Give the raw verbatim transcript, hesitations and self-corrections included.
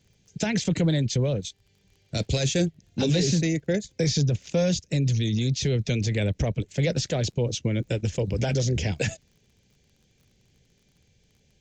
thanks for coming in to us. A pleasure. Lovely to see you, Chris. This is the first interview you two have done together properly. Forget the Sky Sports one at, at the football. That doesn't count.